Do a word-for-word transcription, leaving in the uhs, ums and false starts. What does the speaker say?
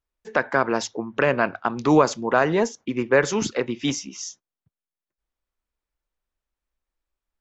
destacables comprenen ambdues muralles i diversos edificis.